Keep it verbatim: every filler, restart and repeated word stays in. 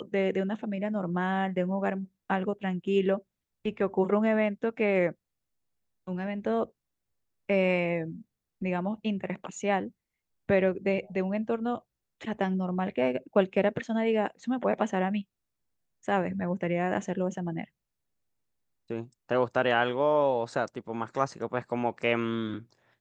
de, de una familia normal, de un hogar algo tranquilo, y que ocurra un evento que, un evento, eh, digamos, interespacial, pero de, de un entorno, o sea, tan normal que cualquiera persona diga, eso me puede pasar a mí, ¿sabes? Me gustaría hacerlo de esa manera. Sí. ¿Te gustaría algo, o sea, tipo más clásico? Pues como que mm,